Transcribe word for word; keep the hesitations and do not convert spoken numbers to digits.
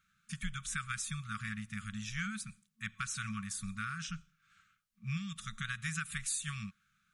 L'attitude d'observation de la réalité religieuse, et pas seulement les sondages, montre que la désaffection